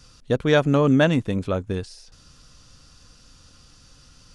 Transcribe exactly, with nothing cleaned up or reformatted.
Yet we have known many things like this.